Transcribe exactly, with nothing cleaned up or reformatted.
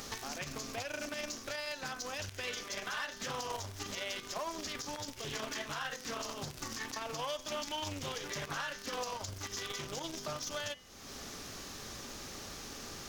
Para esconderme entre la muerte y me marcho, hecho un difunto yo me marcho al otro mundo y me marcho sin un consuelo.